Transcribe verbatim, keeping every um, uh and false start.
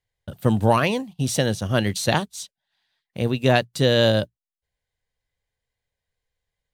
from Brian. He sent us one hundred sats. And we got uh,